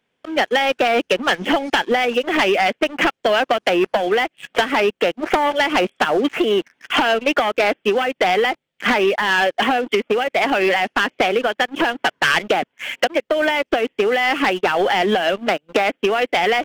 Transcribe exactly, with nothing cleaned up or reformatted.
今日咧嘅警民衝突咧已經係誒升級到一個地步咧，就係、是、警方咧係首次向呢個嘅示威者咧係誒向住示威者去誒發射呢個真槍實彈嘅，咁亦都咧最少咧係有誒兩名嘅示威者咧